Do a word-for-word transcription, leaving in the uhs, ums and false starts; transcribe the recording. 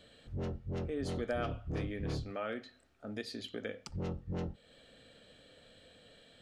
Here's without the unison mode, and this is with it.